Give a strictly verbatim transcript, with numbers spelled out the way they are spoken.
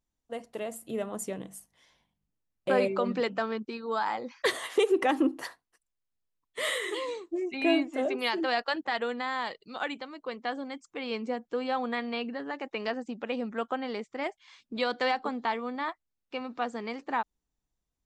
de estrés y de emociones. Soy Eh, completamente igual. Me encanta, me Sí, sí, sí, encanta. mira, te voy a contar una, ahorita me cuentas una experiencia tuya, una anécdota que tengas así, por ejemplo, con el estrés. Yo te voy a contar una que me pasó en el trabajo.